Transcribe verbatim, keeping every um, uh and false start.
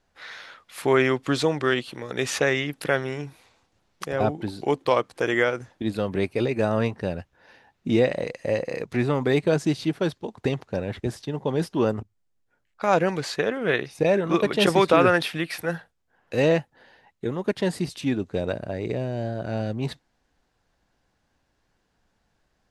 Foi o Prison Break, mano. Esse aí, pra mim, é Ah, o, Pris- o top, tá ligado? Prison Break é legal, hein, cara? E é, é- é- Prison Break eu assisti faz pouco tempo, cara. Acho que assisti no começo do ano. Caramba, sério, velho? Sério, eu nunca tinha Tinha voltado assistido. à Netflix, né? É, eu nunca tinha assistido, cara. Aí a, a minha